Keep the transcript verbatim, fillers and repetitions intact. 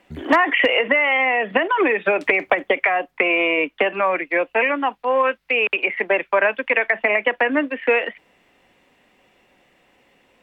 Εντάξει, δε, δεν νομίζω ότι είπα και κάτι καινούριο. Θέλω να πω ότι η συμπεριφορά του κ. Κασελάκη απέναντι